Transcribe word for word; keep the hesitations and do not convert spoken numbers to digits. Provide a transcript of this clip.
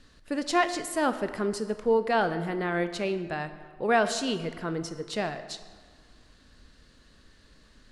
For the church itself had come to the poor girl in her narrow chamber, or else she had come into the church.